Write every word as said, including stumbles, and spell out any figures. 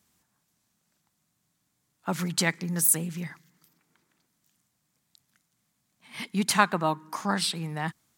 of rejecting the Savior. You talk about crushing the